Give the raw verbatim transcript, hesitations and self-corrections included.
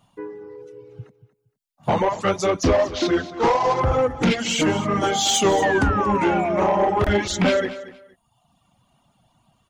All my friends are toxic, all ambitionless, so rude and always negative.